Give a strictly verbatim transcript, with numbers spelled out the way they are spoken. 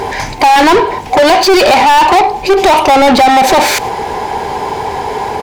tanam ko lacciri e haako hittortono jamma fof